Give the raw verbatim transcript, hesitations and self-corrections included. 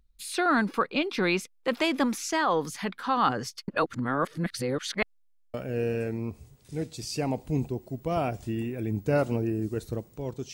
concern for injuries that they themselves had caused. Eh, noi ci siamo appunto occupati all'interno di questo rapporto